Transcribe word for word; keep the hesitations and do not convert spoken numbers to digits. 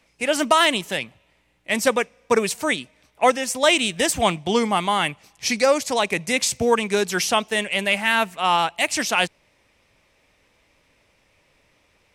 He doesn't buy anything. And so, but but it was free. Or this lady, this one blew my mind. She goes to like a Dick's Sporting Goods or something, and they have uh, exercise.